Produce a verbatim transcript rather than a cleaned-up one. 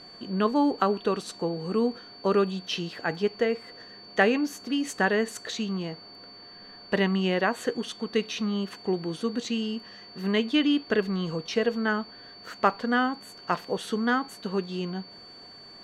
novou autorskou hru o rodičích a dětech Tajemství staré skříně. Premiéra se uskuteční v klubu Zubří v neděli prvního června v patnáct a v osmnáct hodin.